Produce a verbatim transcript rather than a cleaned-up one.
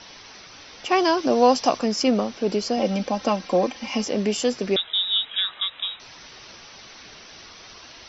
China, the world's top consumer, producer and importer of gold, has ambitions to be